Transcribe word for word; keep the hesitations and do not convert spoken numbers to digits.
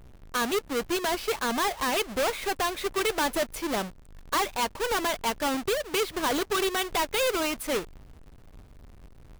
আমি প্রতি মাসে আমার আয়ের দশ শতাংশ করে বাঁচাচ্ছিলাম, আর এখন আমার অ্যাকাউন্টে বেশ ভালো পরিমাণ টাকাই রয়েছে।